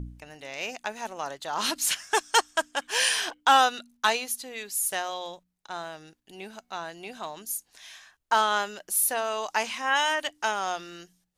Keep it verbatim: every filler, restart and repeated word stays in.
in the day, I've had a lot of jobs. um, I used to sell um, new uh, new homes. Um, so I had um,